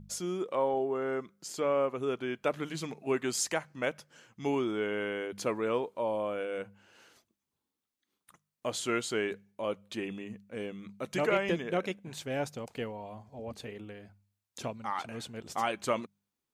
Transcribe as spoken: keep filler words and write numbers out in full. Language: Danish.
side, og øh, så, hvad hedder det, der blev ligesom rykket skakmat mod øh, Tyrell og, øh, og Cersei og Jaime. Øhm, og det nok, gør ikke egentlig, den, nok ikke den sværeste opgave at overtale øh, Tommen til noget som helst. Nej, Tom,